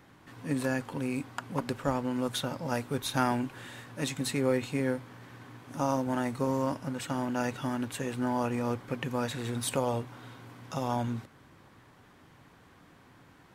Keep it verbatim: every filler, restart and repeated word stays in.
exactly what the problem looks like with sound. As you can see right here, uh, when I go on the sound icon, it says no audio output device is installed. Um,